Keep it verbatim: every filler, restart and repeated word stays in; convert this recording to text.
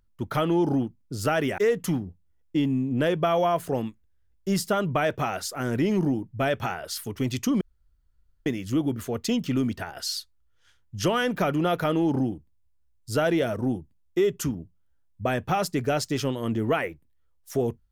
to Kano Road, Zaria. A two in Naibawa from Eastern Bypass and Ring Road Bypass for twenty-two minutes, will go be fourteen kilometers. Join Kaduna Kano Road, Zaria Road, A two, bypass the gas station on the right for